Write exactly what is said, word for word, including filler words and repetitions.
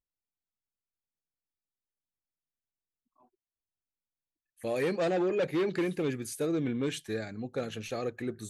فيبقى انا بقول لك يمكن انت مش بتستخدم المشط، يعني ممكن عشان شعرك اللي